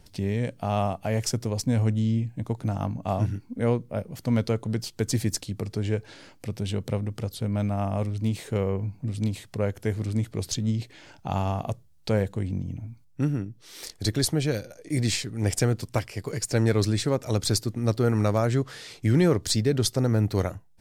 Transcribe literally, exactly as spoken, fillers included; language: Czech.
a, a jak se to vlastně hodí jako k nám. A, mm-hmm. jo, a v tom je to jakoby specifický, protože, protože opravdu pracujeme na různých, různých projektech, v různých prostředích a, a to je jako jiný. No. Mm-hmm. Řekli jsme, že i když nechceme to tak jako extrémně rozlišovat, ale přesto na to jenom navážu, junior přijde, dostane mentora.